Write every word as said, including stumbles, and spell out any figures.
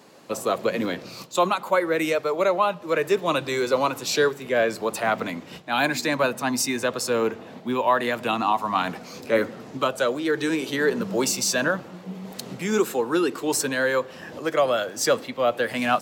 stuff. But anyway, so I'm not quite ready yet, but what I want, what I did want to do is I wanted to share with you guys what's happening. Now, I understand by the time you see this episode, we will already have done Offermind, okay? But uh, we are doing it here in the Boise Center. Beautiful, really cool scenario. Look at all the, see all the people out there hanging out.